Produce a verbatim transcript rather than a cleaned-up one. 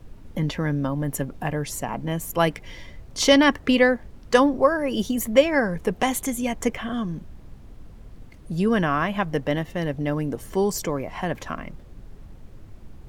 interim moments of utter sadness, like, chin up, Peter. Don't worry. He's there. The best is yet to come. You and I have the benefit of knowing the full story ahead of time.